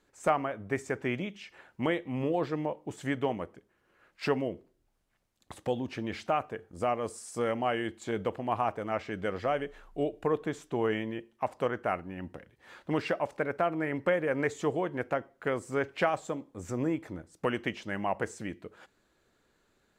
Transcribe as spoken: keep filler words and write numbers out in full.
саме десятиріч ми можемо усвідомити, чому Сполучені Штати зараз мають допомагати нашій державі у протистоянні авторитарній імперії. Тому що авторитарна імперія не сьогодні, так з часом зникне з політичної мапи світу.